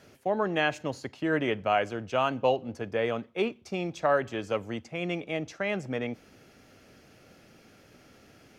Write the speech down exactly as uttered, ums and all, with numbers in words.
Former National Security Advisor John Bolton today on eighteen charges of retaining and transmitting